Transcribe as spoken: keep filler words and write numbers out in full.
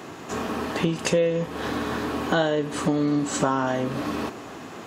P K iPhone five.